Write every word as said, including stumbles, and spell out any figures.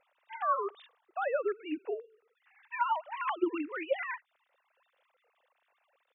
Ouch! By other people. How, how do we react?